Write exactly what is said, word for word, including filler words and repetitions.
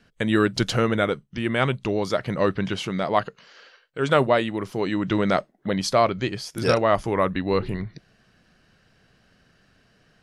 and you're determined at it, the amount of doors that can open just from that, like, there's no way you would have thought you were doing that when you started this. There's yeah. no way I thought I'd be working